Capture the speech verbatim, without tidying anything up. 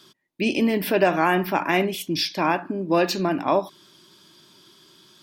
Wie in den föderalen Vereinigten Staaten wollte man auch